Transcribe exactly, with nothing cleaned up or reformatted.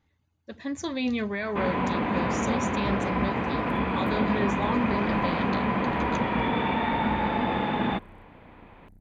The Pennsylvania Railroad depot still stands in Milton, although it has long been abandoned.